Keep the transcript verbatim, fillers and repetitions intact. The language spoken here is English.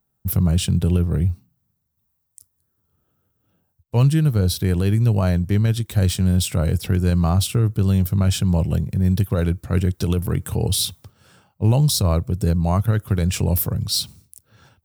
information delivery. Bond University are leading the way in B I M education in Australia through their Master of Building Information Modelling and Integrated Project Delivery course, alongside with their micro-credential offerings.